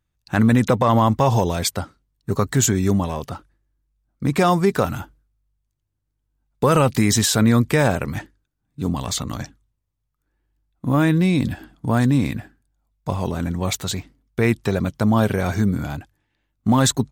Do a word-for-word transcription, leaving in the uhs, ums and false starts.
Hän meni tapaamaan paholaista, joka kysyi Jumalalta, mikä on vikana? Paratiisissani on käärme, Jumala sanoi. Vai niin, vai niin, paholainen vastasi, peittelemättä maireaa hymyään, maiskutti